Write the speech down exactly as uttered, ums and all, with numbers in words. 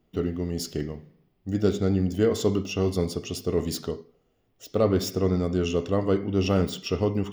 monitoringu miejskiego. Widać na nim dwie osoby przechodzące przez torowisko. Z prawej strony nadjeżdża tramwaj, uderzając w przechodniów,